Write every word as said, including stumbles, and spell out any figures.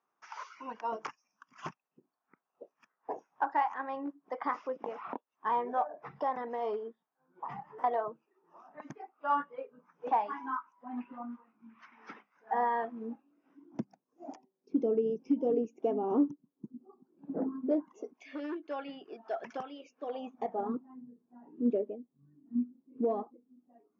Oh my god. Okay, I'm in the caf with you. I am not gonna move. Hello. Okay. Um, two dollies, two dollies together. The t two dolly, do dolliest dollies ever. I'm joking. What?